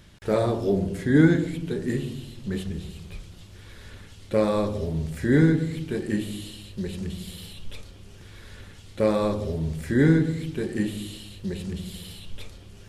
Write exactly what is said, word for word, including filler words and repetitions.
Darum fürchte ich mich nicht. Darum fürchte ich mich nicht. Darum fürchte ich mich nicht.